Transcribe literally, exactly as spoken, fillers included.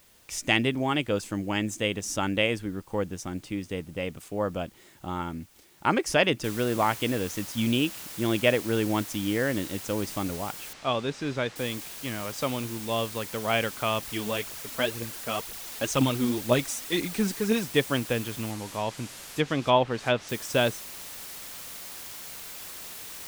extended one. It goes from Wednesday to Sunday as we record this on Tuesday the day before. But um, I'm excited to really lock into this. It's unique. You only get it really once a year, and it, it's always fun to watch. Oh, this is, I think, you know, as someone who loves, like, the Ryder Cup, you like the President's Cup, as someone who likes, because because it is different than just normal golf, and different golfers have success